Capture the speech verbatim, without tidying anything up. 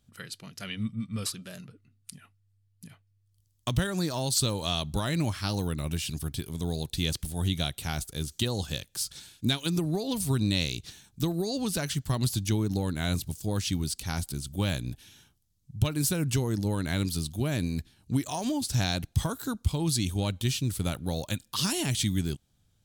various points. I mean, m- mostly Ben, but you know, yeah. Apparently, also uh, Brian O'Halloran auditioned for, t- for the role of T S before he got cast as Gil Hicks. Now, in the role of Renee, the role was actually promised to Joey Lauren Adams before she was cast as Gwen. But instead of Joey Lauren Adams as Gwen, we almost had Parker Posey who auditioned for that role, and I actually really